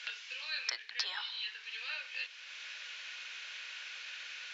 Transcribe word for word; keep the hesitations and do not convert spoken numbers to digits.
Ты где?